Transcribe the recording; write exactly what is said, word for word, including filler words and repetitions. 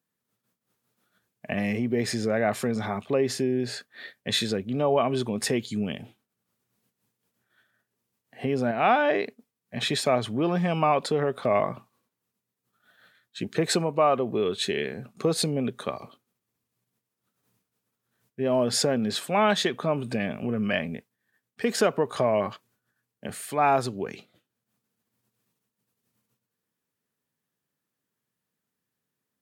And he basically said, I got friends in high places. And she's like, you know what? I'm just going to take you in. He's like, all right. And she starts wheeling him out to her car. She picks him up out of the wheelchair, puts him in the car. Then all of a sudden, this flying ship comes down with a magnet, picks up her car, and flies away.